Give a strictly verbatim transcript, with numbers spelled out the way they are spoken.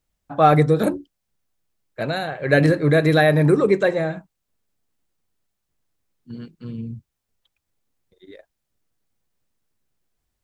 apa gitu kan? Karena udah di, udah dilayanin dulu kitanya. Mm-mm. Iya.